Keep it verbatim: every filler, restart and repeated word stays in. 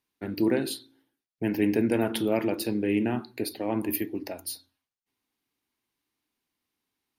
aventures mentre intenten ajudar la gent veïna que es troba amb dificultats.